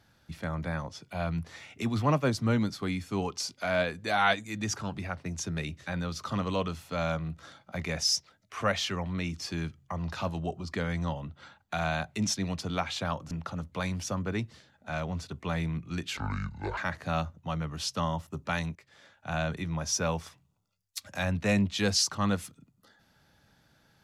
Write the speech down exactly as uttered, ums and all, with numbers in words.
you found out. Um, it was one of those moments where you thought, uh, ah, this can't be happening to me. And there was kind of a lot of, um, I guess, pressure on me to uncover what was going on. Uh, instantly wanted to lash out and kind of blame somebody. I uh, wanted to blame literally the hacker, my member of staff, the bank, uh, even myself. And then just kind of